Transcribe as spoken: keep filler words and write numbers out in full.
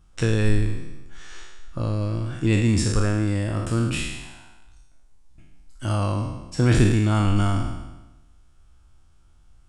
te uh, inedit, mi se părea mie atunci. Uh, se numește Din an în an.